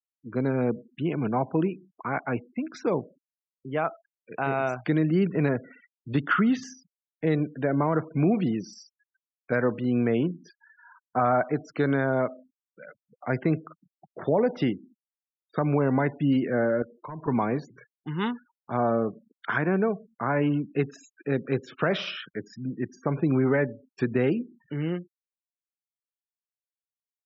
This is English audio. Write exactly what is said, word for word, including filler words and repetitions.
gonna be a monopoly? I, I think so. Yeah. Uh, it's gonna lead in a decrease in the amount of movies that are being made. Uh, it's gonna, I think, quality somewhere might be uh, compromised. Mm-hmm. Uh, I don't know. I it's it, it's fresh. It's it's something we read today. Mm-hmm.